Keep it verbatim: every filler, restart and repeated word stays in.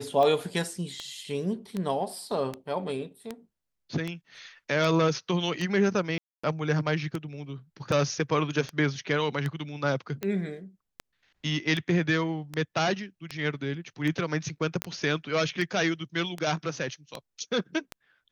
pessoal, e eu fiquei assim, gente, nossa, realmente. Sim. Ela se tornou imediatamente a mulher mais rica do mundo, porque ela se separou do Jeff Bezos, que era o mais rico do mundo na época. Uhum. E ele perdeu metade do dinheiro dele, tipo, literalmente cinquenta por cento. Eu acho que ele caiu do primeiro lugar pra sétimo só.